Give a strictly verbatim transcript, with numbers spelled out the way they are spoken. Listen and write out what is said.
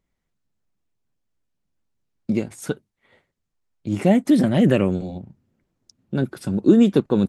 いや、そ、意外とじゃないだろう、もう。なんかさ、もう海とかも